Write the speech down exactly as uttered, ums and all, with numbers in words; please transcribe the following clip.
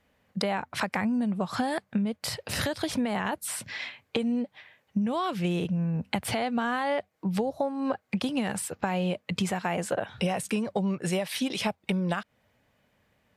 der vergangenen Woche mit Friedrich Merz in Norwegen. Erzähl mal, worum ging es bei dieser Reise? Ja, es ging um sehr viel. Ich habe im Nach